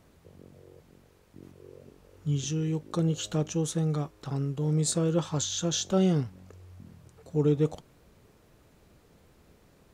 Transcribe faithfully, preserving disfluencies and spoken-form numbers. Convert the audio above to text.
にじゅうよっかに北朝鮮が弾道ミサイル発射したやん。これでこ